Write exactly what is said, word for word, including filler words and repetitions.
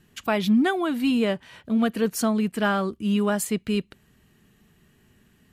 os quais não havia uma tradução literal e o A C P